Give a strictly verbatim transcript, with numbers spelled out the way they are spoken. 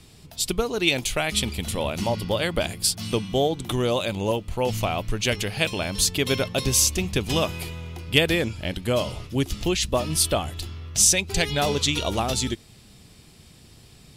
Stability and traction control and multiple airbags. The bold grille and low-profile projector headlamps give it a distinctive look. Get in and go with push-button start. Sync technology allows you to